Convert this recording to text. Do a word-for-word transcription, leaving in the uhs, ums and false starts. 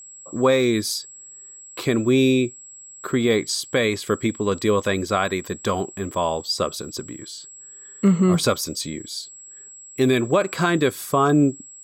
ways can we create space for people to deal with anxiety that don't involve substance abuse mm-hmm. or substance use? And then what kind of fun